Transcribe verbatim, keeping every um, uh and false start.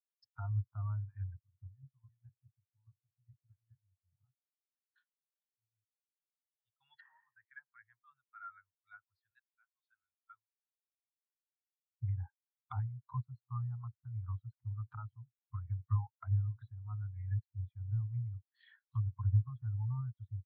estado estaba el, el departamento, obviamente, que todo esto tiene que ver en el lugar. ¿Y cómo, cómo se crea, por ejemplo, para la, la cuestión de tratos en el pago? Mira, hay cosas todavía más peligrosas que un atraso. Por ejemplo, hay algo que se llama la ley de extinción de dominio, donde, por ejemplo, si alguno de tus